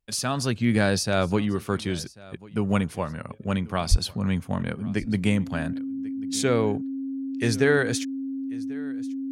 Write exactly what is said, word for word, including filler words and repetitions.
It sounds like you guys have what you refer to as the winning formula, winning process, winning formula, the, the game plan. So, is there a